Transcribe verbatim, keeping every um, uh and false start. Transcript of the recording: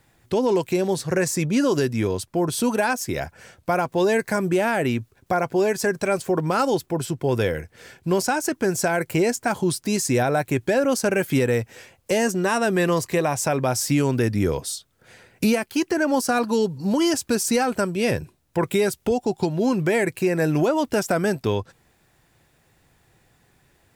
todo lo que hemos recibido de Dios por su gracia, para poder cambiar y para poder ser transformados por su poder, nos hace pensar que esta justicia a la que Pedro se refiere es nada menos que la salvación de Dios. Y aquí tenemos algo muy especial también, porque es poco común ver que en el Nuevo Testamento